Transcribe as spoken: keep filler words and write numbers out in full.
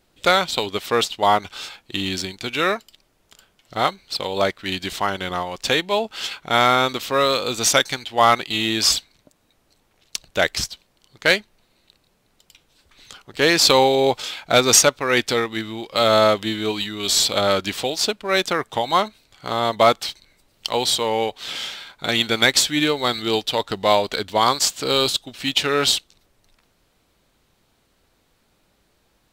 So the first one is integer. Uh, so like we defined in our table, and the first, the second one is text. Okay. Okay. So as a separator, we will uh, we will use uh, default separator, comma, uh, but also uh, in the next video when we'll talk about advanced uh, scoop features,